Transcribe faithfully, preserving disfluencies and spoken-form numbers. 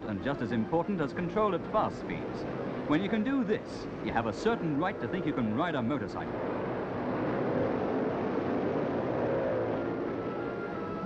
and just as important as control at fast speeds. When you can do this, you have a certain right to think you can ride a motorcycle.